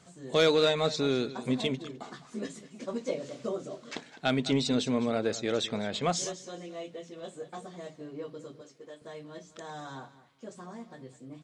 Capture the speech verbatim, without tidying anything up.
おはようございます。みちみち。すみません、かぶっちゃいません。どうぞ。あ、みちみちの下村です。よろしくお願いします。よろしくお願いいたします。朝早くようこそお越しくださいました。今日爽やかですね。